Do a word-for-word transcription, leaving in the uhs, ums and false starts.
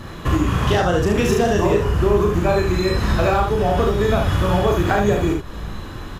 क्या बात है, जिंदगी सिखा देती है, लोगों को सिखा देती है। अगर आपको मोहब्बत होती है ना तो मोहब्बत सिखाई जाती है।